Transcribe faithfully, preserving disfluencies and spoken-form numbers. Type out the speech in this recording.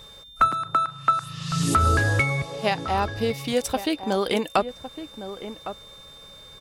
Her er P fire Trafik med en op.